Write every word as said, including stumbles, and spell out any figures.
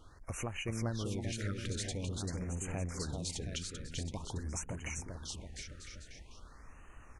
A flashing memory of characters turns the animal's head for an instant, in backward inspection.